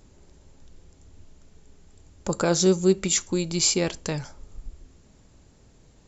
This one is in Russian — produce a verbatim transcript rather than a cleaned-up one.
покажи выпечку и десерты